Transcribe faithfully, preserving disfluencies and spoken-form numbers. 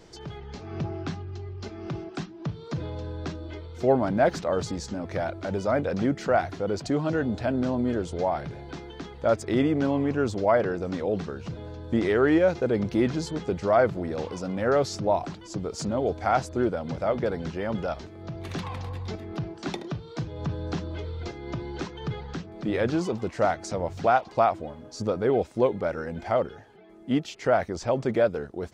For my next R C Snowcat, I designed a new track that is two hundred ten millimeters wide. That's eighty millimeters wider than the old version. The area that engages with the drive wheel is a narrow slot so that snow will pass through them without getting jammed up. The edges of the tracks have a flat platform so that they will float better in powder. Each track is held together with